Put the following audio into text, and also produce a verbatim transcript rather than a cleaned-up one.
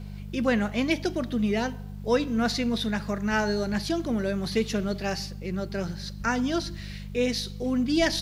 Y bueno, en esta oportunidad, hoy no hacemos una jornada de donación como lo hemos hecho en, otras, en otros años, es un día